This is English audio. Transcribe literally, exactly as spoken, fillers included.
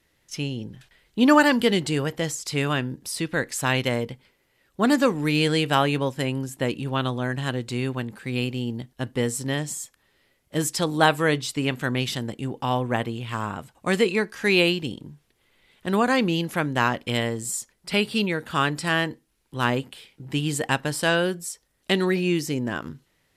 You know what I'm going to do with this too? I'm super excited. One of the really valuable things that you want to learn how to do when creating a business is to leverage the information that you already have or that you're creating. And what I mean from that is taking your content like these episodes and reusing them.